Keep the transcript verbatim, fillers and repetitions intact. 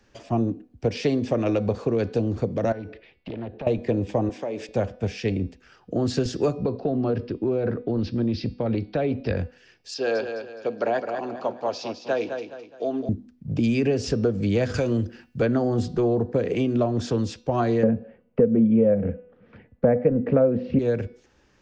van persent van hulle begroting gebruik teen 'n teiken van vyftig persent. Ons is ook bekommerd oor ons munisipaliteite se gebrek aan kapasiteit om diere se beweging binne ons dorpe en langs ons paaie te beheer. Back and close hier